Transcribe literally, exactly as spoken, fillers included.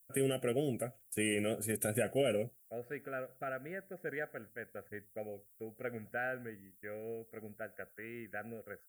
una pregunta, si, no, si estás de acuerdo. Oh, sí, claro. Para mí esto sería perfecto, así como tú preguntarme y yo preguntarte a ti, dando res